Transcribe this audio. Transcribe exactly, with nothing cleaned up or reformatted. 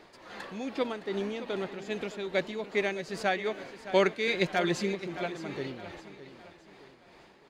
Mucho mantenimiento en nuestros centros educativos que era necesario porque establecimos un plan de mantenimiento.